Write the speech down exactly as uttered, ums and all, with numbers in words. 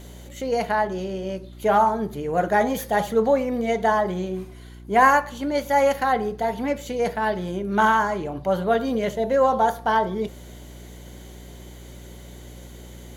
Przyjechali ksiądz i organista, ślubu im nie dali. Jakśmy zajechali, takśmy przyjechali, mają pozwolenie, żeby oba spali.